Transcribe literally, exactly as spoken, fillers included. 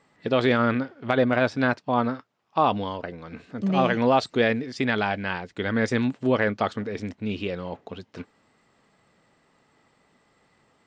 Ja tosiaan Välimeressä näet vaan aamuauringon. Niin. Auringon laskuja ei sinällään näe. Kyllä meillä sen vuoren taakse, mutta ei se nyt niin hienoa ole kuin sitten.